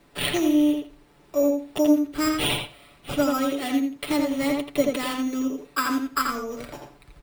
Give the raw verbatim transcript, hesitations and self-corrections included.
chi o gwmpas rhoi yn cerdded gyda nhw am awr.